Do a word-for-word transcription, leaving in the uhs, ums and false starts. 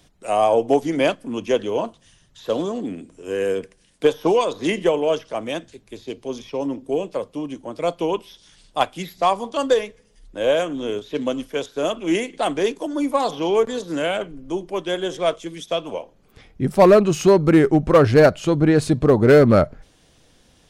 ao movimento no dia de ontem são é, pessoas ideologicamente que se posicionam contra tudo e contra todos. Aqui estavam também, né, se manifestando e também como invasores, né, do Poder Legislativo Estadual. E falando sobre o projeto, sobre esse programa,